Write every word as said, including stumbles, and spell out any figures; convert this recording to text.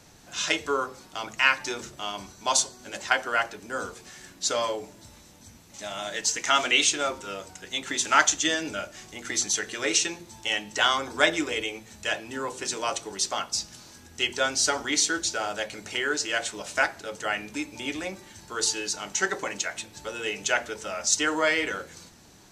hyperactive um, muscle and that hyperactive nerve. So uh, it's the combination of the, the increase in oxygen, the increase in circulation, and down-regulating that neurophysiological response. They've done some research uh, that compares the actual effect of dry needling versus um, trigger point injections, whether they inject with a steroid or